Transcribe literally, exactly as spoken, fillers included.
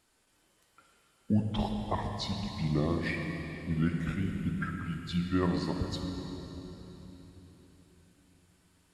Outre Arctic Village, il écrit et publie divers articles.